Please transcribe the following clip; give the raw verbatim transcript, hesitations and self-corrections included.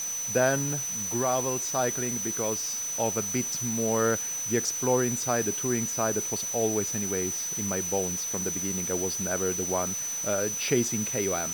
Then gravel cycling, because of a bit more the exploring side, the touring side, that was always anyways in my bones from the beginning. I was never the one uh, chasing K O M.